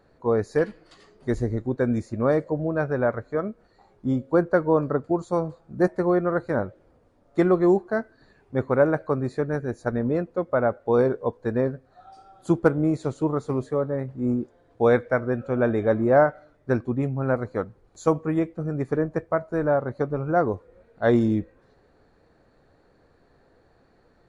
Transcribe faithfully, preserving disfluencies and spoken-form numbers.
COESER, que se ejecuta en diecinueve comunas de la región y cuenta con recursos de este gobierno regional. ¿Qué es lo que busca? Mejorar las condiciones de saneamiento para poder obtener sus permisos, sus resoluciones y poder estar dentro de la legalidad del turismo en la región. Son proyectos en diferentes partes de la región de los lagos. Hay